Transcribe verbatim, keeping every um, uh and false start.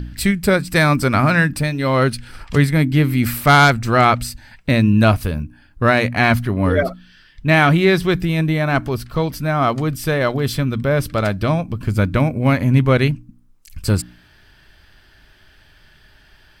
two touchdowns and one hundred ten yards, or he's going to give you five drops and nothing right afterwards. Yeah. Now, he is with the Indianapolis Colts now. I would say I wish him the best, but I don't, because I don't want anybody to